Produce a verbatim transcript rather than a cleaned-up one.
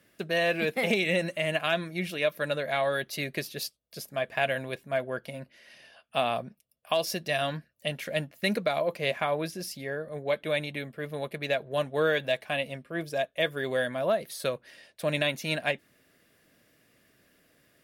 to bed with Aiden, and I'm usually up for another hour or two because just, just my pattern with my working. Um, I'll sit down and tr- and think about, okay, how was this year? And what do I need to improve? And what could be that one word that kind of improves that everywhere in my life? So twenty nineteen, I